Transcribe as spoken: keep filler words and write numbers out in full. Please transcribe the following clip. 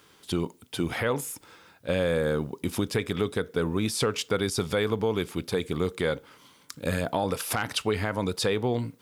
to to health. Uh, if we take a look at the research that is available, if we take a look at uh, all the facts we have on the table,